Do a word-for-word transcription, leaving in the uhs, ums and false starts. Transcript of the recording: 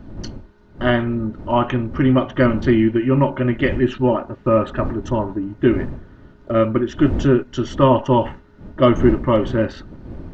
and I can pretty much guarantee you that you're not going to get this right the first couple of times that you do it. Um, but it's good to, to start off, go through the process,